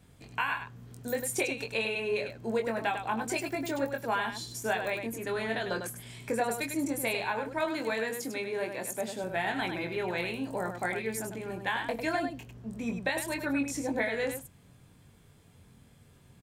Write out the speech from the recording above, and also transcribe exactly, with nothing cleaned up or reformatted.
Ah, let's take a with and without. I'm gonna take a picture with the flash so that way I can see the way that it looks. Because I was fixing to say I would probably wear this to maybe like a special event, like maybe a wedding or a party or something like that. I feel like the best way for me to compare this